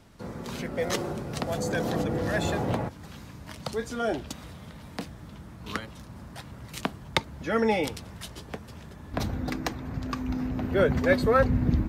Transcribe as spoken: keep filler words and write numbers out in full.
Shipping one step from the progression. Switzerland. Red. Germany. Good. Next one.